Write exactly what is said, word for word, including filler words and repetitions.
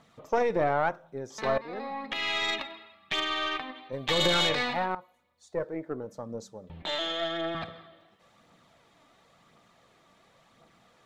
Play that is slide in and go down in half step increments on this one.